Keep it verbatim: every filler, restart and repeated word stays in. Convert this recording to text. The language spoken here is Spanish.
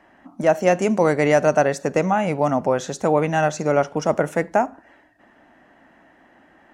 Ya hacía tiempo que quería tratar este tema y bueno, pues este webinar ha sido la excusa perfecta.